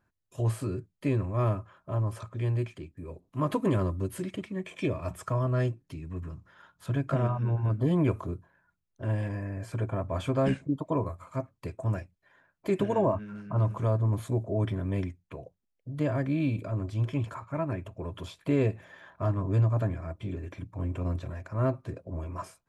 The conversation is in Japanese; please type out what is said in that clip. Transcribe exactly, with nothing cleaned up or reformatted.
歩数っていうのが、あの、削減できていくよ。まあ、特にあの、物理的な機器を扱わないっていう部分。それかうん、ら、あうん、の、うん。電力、えー、それから場所代っていうところがかかってこない。っていううところは、あの、クん、ラウドのすごく大きなメリットであり、あの、人件費かからないところとして、あの、上の方にはアピールできるポイントなんじゃないかなって思います。